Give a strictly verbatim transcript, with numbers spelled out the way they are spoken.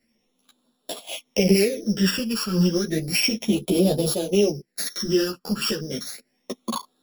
Elle est, du fait de son niveau de difficulté, réservée aux skieurs confirmés.